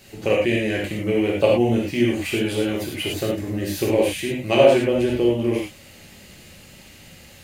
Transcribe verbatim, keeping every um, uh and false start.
utrapienie, jakim były tabuny tirów przejeżdżających przez centrum miejscowości. Na razie będzie to drożdżenie